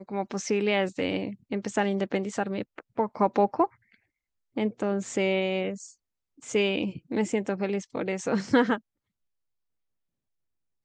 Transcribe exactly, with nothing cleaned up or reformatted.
como posibilidades de empezar a independizarme poco a poco. Entonces, sí, me siento feliz por eso.